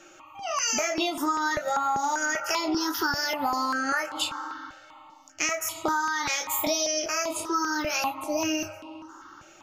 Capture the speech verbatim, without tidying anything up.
W for watch, W for watch. X for X-ray, X for X-ray.